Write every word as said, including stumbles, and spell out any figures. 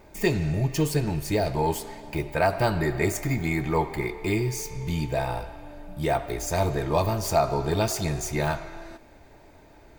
Existen muchos enunciados que tratan de describir lo que es vida, y a pesar de lo avanzado de la ciencia,